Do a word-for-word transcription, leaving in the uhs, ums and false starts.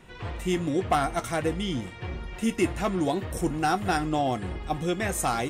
ทีมหมูป่าอะคาเดมี่ที่ติดถ้ำหลวงขุนน้ำนางนอนอำเภอแม่สาย